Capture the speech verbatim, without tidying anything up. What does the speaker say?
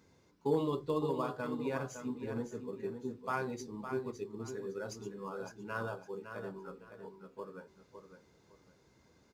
cómo todo va a cambiar simplemente porque tú pagues un poco, te cruces de brazos y no hagas nada por estar en una forma.